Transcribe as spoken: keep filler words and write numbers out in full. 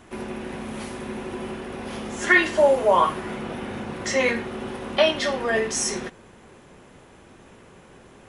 three four one to Angel Road Super.